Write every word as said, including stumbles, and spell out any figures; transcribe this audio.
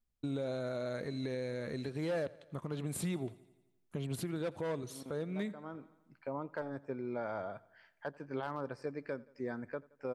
ال- الغياب ما كناش بنسيبه، ما كناش بنسيب الغياب خالص، مم. لا فاهمني؟ كمان، كمان كانت ال حتة الحياة المدرسية دي كانت يعني كانت